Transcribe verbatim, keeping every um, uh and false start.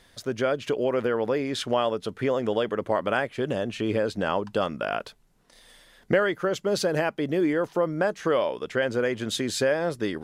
The judge to order their release while it's appealing the Labor Department action, and she has now done that. Merry Christmas and Happy New Year from Metro. The transit agency says the